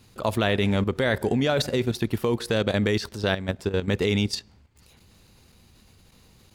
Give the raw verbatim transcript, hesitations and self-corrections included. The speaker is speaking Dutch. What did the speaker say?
afleidingen beperken om juist even een stukje focus te hebben en bezig te zijn met, uh, met één iets.